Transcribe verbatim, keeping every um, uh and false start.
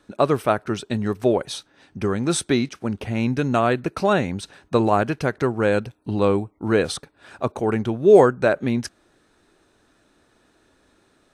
and other factors in your voice. During the speech, when Cain denied the claims, the lie detector read low risk. According to Ward, that means